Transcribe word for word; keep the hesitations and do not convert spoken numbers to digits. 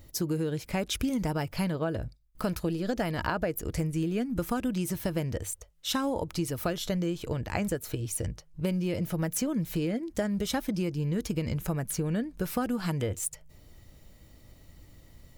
Zugehörigkeit spielen dabei keine Rolle. Kontrolliere deine Arbeitsutensilien, bevor du diese verwendest. Schau, ob diese vollständig und einsatzfähig sind. Wenn dir Informationen fehlen, dann beschaffe dir die nötigen Informationen, bevor du handelst.